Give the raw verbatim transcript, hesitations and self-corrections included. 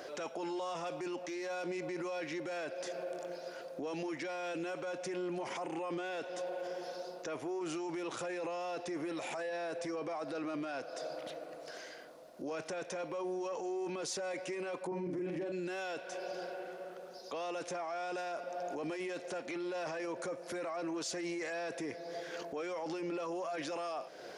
اتقوا الله بالقيام بالواجبات ومجانبة المحرمات تفوزوا بالخيرات في الحياة وبعد الممات، وتتبوأوا مساكنكم في الجنات. قال تعالى: ومن يتق الله يكفر عنه سيئاته ويعظم له أجرا.